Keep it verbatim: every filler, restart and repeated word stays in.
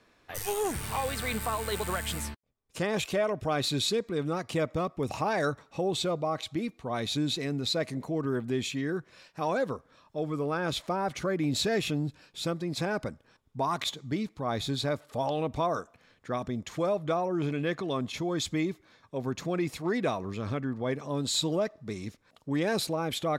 Always read and follow label directions. Cash cattle prices simply have not kept up with higher wholesale box beef prices in the second quarter of this year. However, over the last five trading sessions, something's happened. Boxed beef prices have fallen apart, dropping twelve dollars and a nickel on choice beef, over twenty-three dollars a hundredweight on select beef. We asked livestock